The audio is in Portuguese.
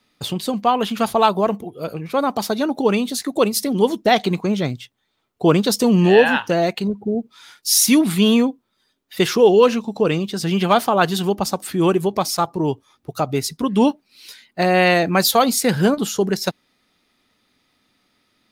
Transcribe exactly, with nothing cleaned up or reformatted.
Assunto São Paulo, a gente vai falar agora um pouco. A gente vai dar uma passadinha no Corinthians, que o Corinthians tem um novo técnico, hein, gente? O Corinthians tem um novo é. técnico, Silvinho, fechou hoje com o Corinthians. A gente já vai falar disso, eu vou passar pro Fiore, vou passar pro, pro Cabeça e pro Du. É, mas só encerrando sobre esse